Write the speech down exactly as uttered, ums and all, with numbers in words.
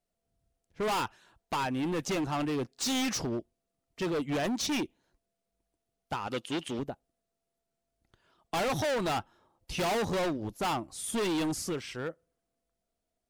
是吧？把您的健康这个基础，这个元气打得足足的。而后呢，调和五脏，顺应四时，